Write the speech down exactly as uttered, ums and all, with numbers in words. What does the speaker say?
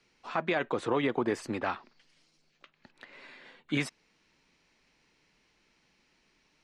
합의할 것으로 예고됐습니다. 이